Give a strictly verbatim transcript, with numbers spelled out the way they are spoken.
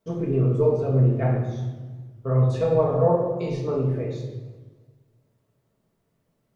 les opinions dels americans, però el seu error és manifest.